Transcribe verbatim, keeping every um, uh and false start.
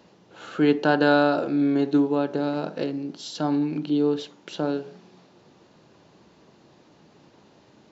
Fritada Medu Vada and Samgyeopsal